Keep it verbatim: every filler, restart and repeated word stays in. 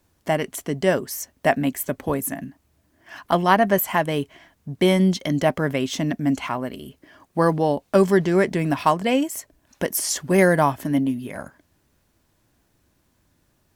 that it's the dose that makes the poison. A lot of us have a binge and deprivation mentality where we'll overdo it during the holidays, but swear it off in the new year.